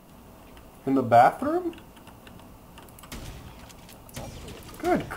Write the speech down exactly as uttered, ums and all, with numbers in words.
In the bathroom? Good.